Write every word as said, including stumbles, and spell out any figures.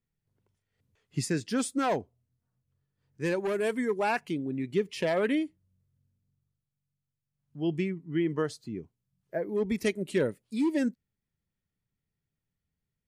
He says, just know that whatever you're lacking when you give charity will be reimbursed to you. It will be taken care of. Even